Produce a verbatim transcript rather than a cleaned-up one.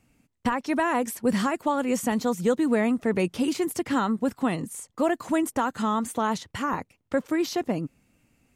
Pack your bags with high-quality essentials you'll be wearing for vacations to come with Quince. Go to quince dot com slash pack for free shipping